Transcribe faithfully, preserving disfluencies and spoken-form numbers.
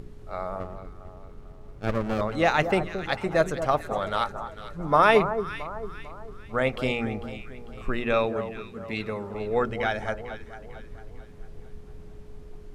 Um, I don't know. Yeah, I think I think that's a tough one. I, my ranking credo would, would be to reward the guy that had